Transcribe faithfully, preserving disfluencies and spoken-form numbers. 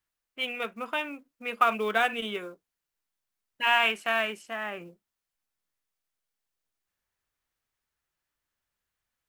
จริงแบบไม่ค่อยมีความรู้ด้านนี้เยอะใช่ใช่ใช่